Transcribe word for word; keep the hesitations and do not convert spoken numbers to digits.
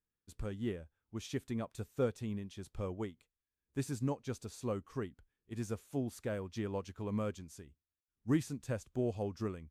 per year was shifting up to thirteen inches per week. This is not just a slow creep, it is a full-scale geological emergency. Recent test borehole drilling